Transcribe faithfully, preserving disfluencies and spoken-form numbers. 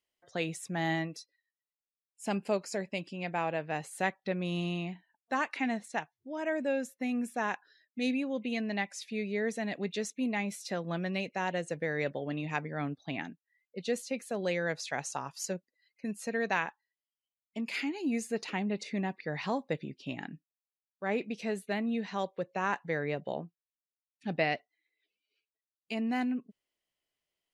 replacement. Some folks are thinking about a vasectomy, that kind of stuff. What are those things that maybe will be in the next few years? And it would just be nice to eliminate that as a variable when you have your own plan. It just takes a layer of stress off. So consider that and kind of use the time to tune up your health if you can, right? Because then you help with that variable a bit. And then